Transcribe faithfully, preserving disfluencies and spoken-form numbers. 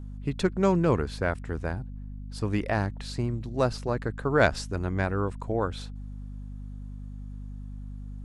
He took no notice after that, so the act seemed less like a caress than a matter of course.